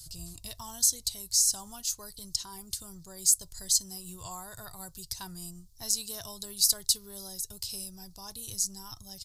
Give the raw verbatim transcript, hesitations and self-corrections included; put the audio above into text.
It honestly takes so much work and time to embrace the person that you are or are becoming. As you get older, you start to realize, okay, my body is not like